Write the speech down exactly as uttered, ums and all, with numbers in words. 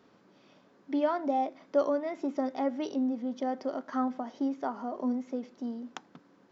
Beyond that the onus is on every individual to account for his or her own safety